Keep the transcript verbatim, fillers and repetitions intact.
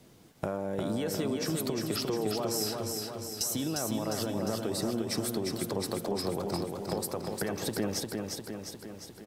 Если вы чувствуете, что у вас сильное обморожение, да, то есть вы не чувствуете просто кожу в этом, просто прям чувствительность.